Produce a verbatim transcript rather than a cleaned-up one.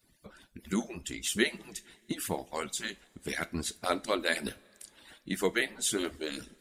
lunt i svinget i forhold til verdens andre lande. I forbindelse med